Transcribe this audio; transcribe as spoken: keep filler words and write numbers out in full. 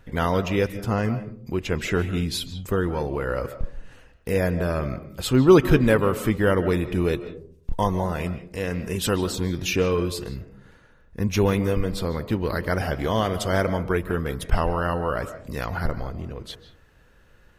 technology at the time, which I'm sure he's very well aware of. And um, so we really could never figure out a way to do it online. And he started listening to the shows and enjoying them. And so I'm like, dude, well, I got to have you on. And so I had him on Breaker and Maine's Power Hour. I you know, had him on, you know, it's